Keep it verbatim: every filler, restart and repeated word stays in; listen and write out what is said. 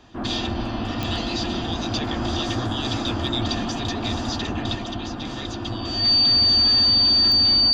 Ladies who bought the ticket would like to remind you that when you text the ticket, standard text messaging rates apply.